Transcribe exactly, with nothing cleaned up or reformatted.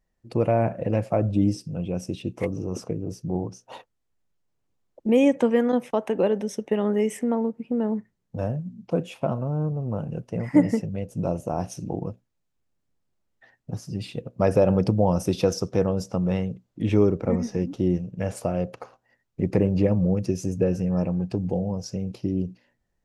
Cultura elevadíssima, já assisti todas as coisas boas, Meia, tô vendo a foto agora do Super onze, é esse maluco aqui mesmo. né? Tô te falando, mano, eu tenho conhecimento das artes boas. Assistia. Mas era muito bom assistir a Super onze também. Juro pra você Uhum. que nessa época me prendia muito, esses desenhos eram muito bons, assim, que